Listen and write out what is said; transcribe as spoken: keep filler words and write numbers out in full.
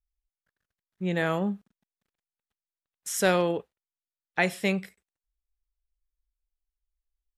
you know? So I think